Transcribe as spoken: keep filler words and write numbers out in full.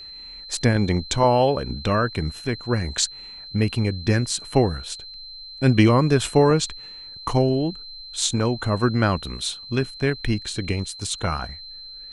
standing tall and dark in thick ranks, making a dense forest. And beyond this forest, cold, snow-covered mountains lift their peaks against the sky.